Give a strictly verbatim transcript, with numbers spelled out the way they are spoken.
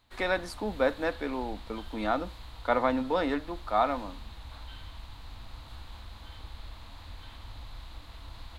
Porque ele é descoberto, né, pelo, pelo cunhado. O cara vai no banheiro do cara, mano.